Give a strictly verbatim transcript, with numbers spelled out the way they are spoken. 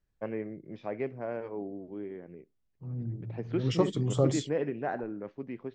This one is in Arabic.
يعني مش عاجبها، ويعني مم. بتحسوش انا شفت المفروض المسلسل. يتنقل النقله اللي المفروض يخش